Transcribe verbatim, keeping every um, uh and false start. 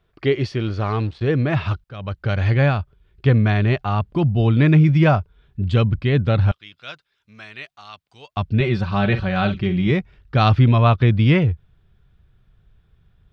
کہ اس الزام سے میں ہکا بکا رہ گیا کہ میں نے آپ کو بولنے نہیں دیا، جبکہ در حقیقت میں نے آپ کو اپنے اظہار خیال کے لیے کافی مواقع دیے۔